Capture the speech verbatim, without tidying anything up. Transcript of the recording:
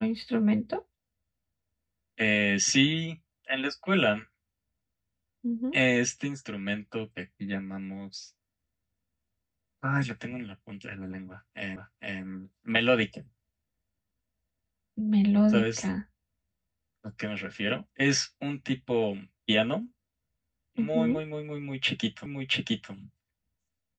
instrumento? Eh, sí, en la escuela, Ujú. este instrumento que aquí llamamos, ay, lo tengo en la punta de la lengua, eh, em, melódica. ¿Sabes Melódica. a qué me refiero? Es un tipo piano muy, Ujú. muy, muy, muy, muy chiquito, muy chiquito.